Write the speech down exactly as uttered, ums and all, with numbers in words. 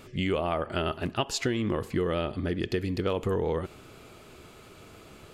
you are uh, an upstream, or if you're a, maybe a Debian developer or